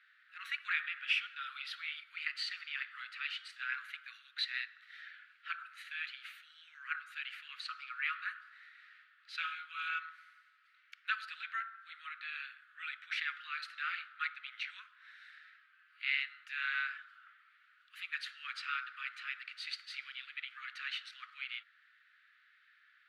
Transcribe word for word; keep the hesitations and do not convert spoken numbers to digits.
And I think what our members should know is we, we had seventy-eight rotations today, and I think the Hawks had one hundred thirty-four or one hundred thirty-five, something around that. So um, that was deliberate. We wanted to really push our players today, make them endure, and uh, I think that's why it's hard to maintain the consistency when you're limiting rotations like we did.